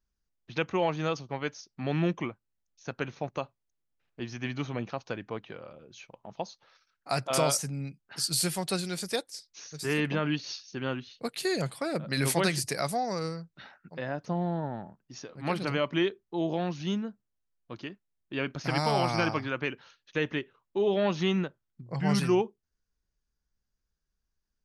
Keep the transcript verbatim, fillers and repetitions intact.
Je l'appelais Orangina, sauf qu'en fait, mon oncle, il s'appelle Fanta. Et il faisait des vidéos sur Minecraft à l'époque, euh, sur, en France. Attends, Euh, c'est une- The Fantasy neuf cent soixante-quatre? c'est neuf cent soixante-quatre, bien lui, c'est bien lui. ok, incroyable. Euh, Mais le donc moi, Fanta je... existait avant. euh, Et attends, il s'est- Ok, moi je l'avais j'attends. appelé Orangine, ok? Il y avait... Parce qu'il n'y avait pas Orangine à l'époque, je Ah, l'appelais, je l'avais appelé Orangine Orangine. Bulot,